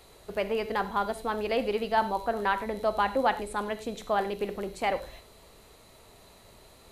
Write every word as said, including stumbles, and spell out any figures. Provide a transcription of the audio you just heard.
పెద్ద ఎత్తున భాగస్వామ్యులై విరివిగా మొక్కలు నాటడంతో పాటు వాటిని సంరక్షించుకోవాలని పిలుపునిచ్చారు.